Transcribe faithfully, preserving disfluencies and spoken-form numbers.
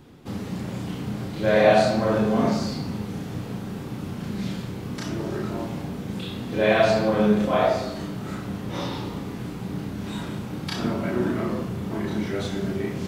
Did I ask more than once? I don't recall. Did I ask more than twice? I don't, I don't remember. Why did you ask me?